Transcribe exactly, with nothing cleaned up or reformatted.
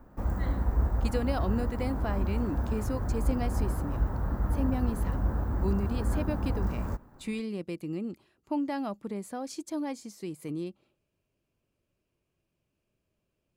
기존에 업로드된 파일은 계속 재생할 수 있으며 생명의사, 오늘이 새벽기도회, 주일 예배 등은 퐁당 어플에서 시청하실 수 있으니